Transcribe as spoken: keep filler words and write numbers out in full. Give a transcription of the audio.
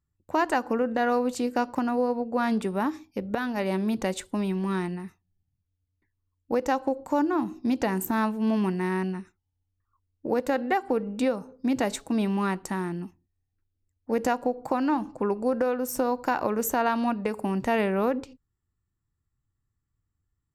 Kwata ku ludda lw'obukiikakkono bw'obugwanjuba ebbanga lya mita kikumi mu ana. Weta ku kkono mita nsanvu mu munaana. Wetodde ku ddyo mita kikumi mu ataano. Weta ku kkono ku luguudo olusooka olusala Modde ku Ntale Road